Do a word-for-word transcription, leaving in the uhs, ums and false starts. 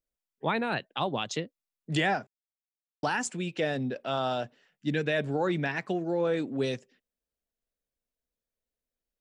Why not? I'll watch it. Yeah. Last weekend, uh, you know, they had Rory McIlroy with